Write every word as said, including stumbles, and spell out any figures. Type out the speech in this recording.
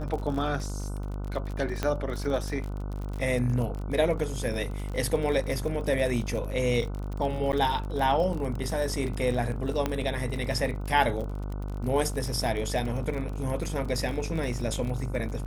un poco más capitalizado, por decirlo así. Eh, no, mira lo que sucede. Es como, le, es como te había dicho. Eh, como la, la ONU empieza a decir que la República Dominicana se tiene que hacer cargo, no es necesario. O sea, nosotros, nosotros aunque seamos una isla, somos diferentes